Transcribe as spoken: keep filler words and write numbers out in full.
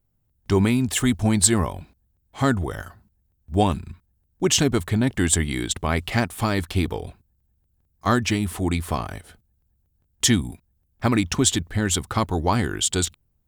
Domain three point oh. Hardware. one. Which type of connectors are used by cat five cable? R J forty-five. two. How many twisted pairs of copper wires does